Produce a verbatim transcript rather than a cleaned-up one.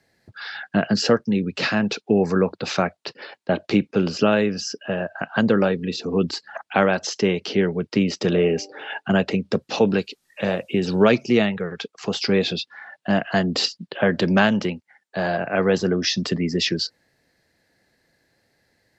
Uh, and certainly we can't overlook the fact that people's lives uh, and their livelihoods are at stake here with these delays. And I think the public uh, is rightly angered, frustrated, uh, and are demanding uh, a resolution to these issues.